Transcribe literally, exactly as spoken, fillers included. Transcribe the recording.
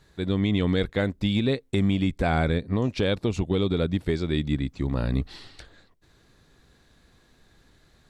predominio mercantile e militare, non certo su quello della difesa dei diritti umani.